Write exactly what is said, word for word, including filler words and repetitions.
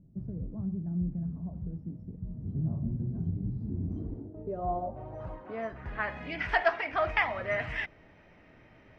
所以也忘记当面跟他好好说谢谢。你跟老公分享这件事吗？有，因为他因为他都会偷看我的